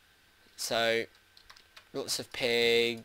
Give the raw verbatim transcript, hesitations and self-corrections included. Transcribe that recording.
So lots of pigs.